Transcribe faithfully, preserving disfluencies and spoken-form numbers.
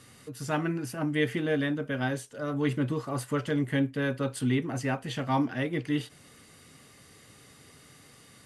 zusammen haben wir viele Länder bereist, äh, wo ich mir durchaus vorstellen könnte, dort zu leben. Asiatischer Raum eigentlich